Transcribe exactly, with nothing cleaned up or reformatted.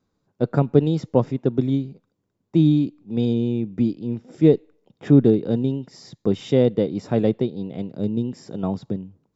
a company's profitability may be inferred through the earnings per share that is highlighted in an earnings announcement